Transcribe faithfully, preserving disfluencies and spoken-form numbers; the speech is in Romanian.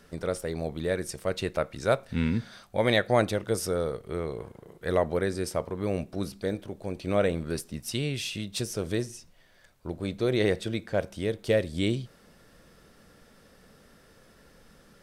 dintre asta imobiliare se face etapizat. Mm. Oamenii acum încearcă să uh, elaboreze, să aprobe un puz pentru continuarea investiției și ce să vezi, locuitorii ai acelui cartier, chiar ei